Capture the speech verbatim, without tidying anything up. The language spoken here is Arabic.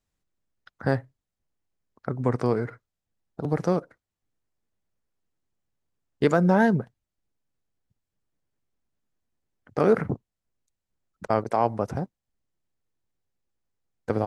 ها. اكبر طائر. اكبر طائر. يبقى النعامة. طائر. طب بتعبط ها. انت